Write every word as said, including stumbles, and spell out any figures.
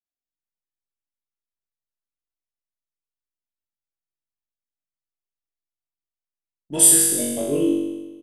بص يا اسطى، دول